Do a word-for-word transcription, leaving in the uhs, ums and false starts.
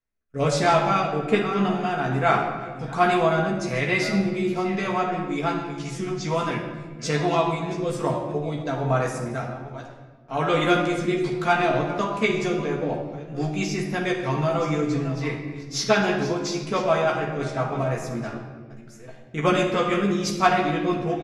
러시아가 로켓뿐만 아니라 북한이 원하는 재래식 무기 현대화를 위한 기술 지원을 제공하고 있는 것으로 보고 있다고 말했습니다. 아울러 이런 기술이 북한에 어떻게 이전되고 무기 시스템의 변화로 이어지는지 시간을 두고 지켜봐야 할 것이라고 말했습니다. 이번 인터뷰는 이십팔 일 일본 도